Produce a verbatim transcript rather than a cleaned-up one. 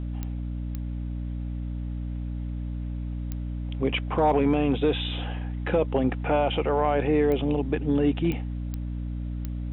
which probably means this coupling capacitor right here is a little bit leaky.